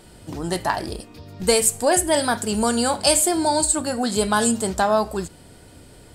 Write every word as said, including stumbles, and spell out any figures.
ningún detalle. Después del matrimonio, ese monstruo que Guillemot intentaba ocultar